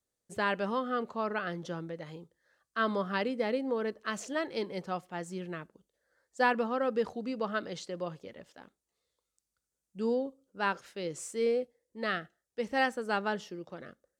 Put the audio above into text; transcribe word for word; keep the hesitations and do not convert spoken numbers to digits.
ضربه ها هم کار را انجام بدهیم. اما هری در این مورد اصلاً انعطاف پذیر نبود. ضربه ها را به خوبی با هم اشتباه گرفتم. دو، وقفه، سه، نه. بهتر است از اول شروع کنم.